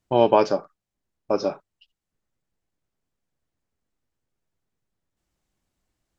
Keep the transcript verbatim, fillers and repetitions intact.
어, 맞아. 맞아.